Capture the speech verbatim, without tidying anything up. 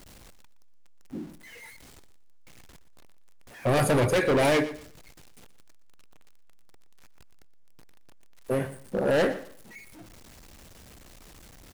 ها ثبتت ولا عادي؟ ايه